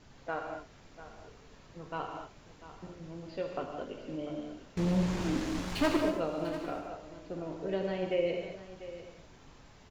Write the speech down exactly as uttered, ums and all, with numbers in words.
たのが、うん、面白かったですね。うん。マコさんはなんかその占いで